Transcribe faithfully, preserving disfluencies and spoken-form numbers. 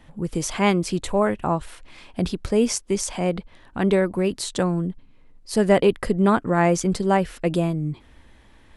With his hands he tore it off, and he placed this head under a great stone, so that it could not rise into life again.